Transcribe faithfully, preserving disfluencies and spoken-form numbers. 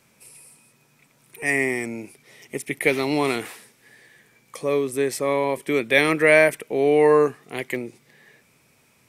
and it's because I want to close this off, do a downdraft, or I can